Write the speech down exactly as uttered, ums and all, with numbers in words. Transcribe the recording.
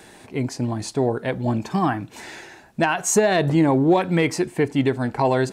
inks in my store at one time. That said, you know, what makes it fifty different colors?